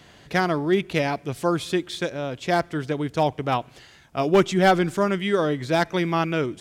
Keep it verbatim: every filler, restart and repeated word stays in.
Kind of recap the first six uh, chapters that we've talked about. Uh, what you have in front of you are exactly my notes.